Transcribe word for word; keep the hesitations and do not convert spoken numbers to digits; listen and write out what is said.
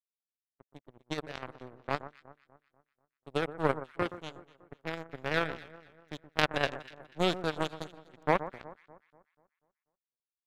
people to get out of their life. So therefore, it's certainly the time to marry. So you have that really good listening to the broadcast.